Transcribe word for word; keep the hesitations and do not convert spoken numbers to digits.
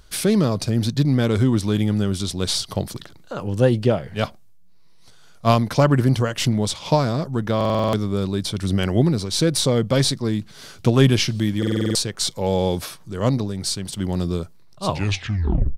Female teams, it didn't matter who was leading them, there was just less conflict. Oh, well, there you go. Yeah. Um, collaborative interaction was higher, regardless of whether the lead search was a man or woman, as I said. So basically, the leader should be the sex of their underlings, seems to be one of the oh. suggestions.